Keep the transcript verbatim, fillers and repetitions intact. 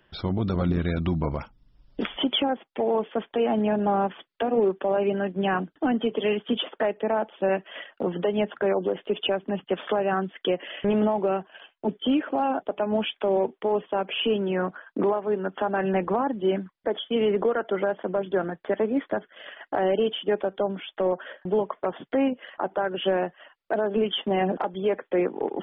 Свобода, Валерия Дубова. Сейчас по состоянию на вторую половину дня антитеррористическая операция в Донецкой области, в частности в Славянске, немного утихла, потому что по сообщению главы Национальной гвардии почти весь город уже освобожден от террористов. Речь идет о том, что блокпосты, а также различные объекты в